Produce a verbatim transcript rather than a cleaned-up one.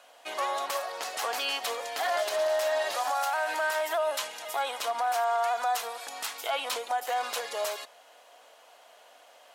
Come around my nose, when you come around my nose, yeah, you make my temperature.